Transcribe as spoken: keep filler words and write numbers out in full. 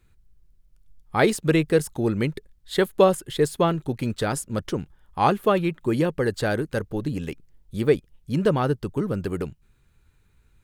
Ice Breakers Coolmint, chef's schezwan cooking sauce மற்றும் alpha eight கொய்யா பழச்சாறு தற்போது இல்லை, இவை இந்த மாதத்துக்குள் வந்துவிடும்.